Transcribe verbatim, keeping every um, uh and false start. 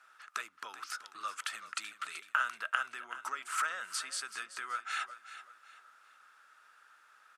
They both loved him deeply, and, and they were great friends. He said that they were...